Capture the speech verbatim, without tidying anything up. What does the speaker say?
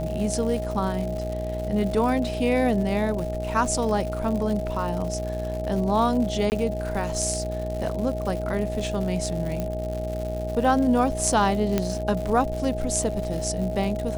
easily climbed, and adorned here and there with castle-like crumbling piles and long jagged crests that look like artificial masonry. But on the north side it is abruptly precipitous and banked with